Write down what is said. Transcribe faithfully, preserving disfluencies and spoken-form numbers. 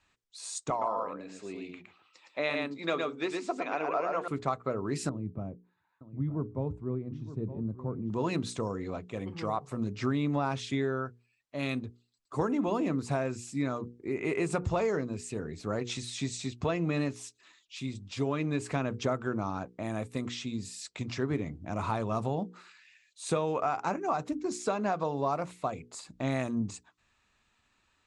star in this league. And, you know, this is something I don't, I don't know if we've talked about it recently, but we were both really interested in the Courtney Williams story, like getting mm-hmm. dropped from the Dream last year. And Courtney Williams has, you know, is a player in this series, right? She's she's she's playing minutes. She's joined this kind of juggernaut, and I think she's contributing at a high level. So uh, I don't know. I think the Sun have a lot of fight, and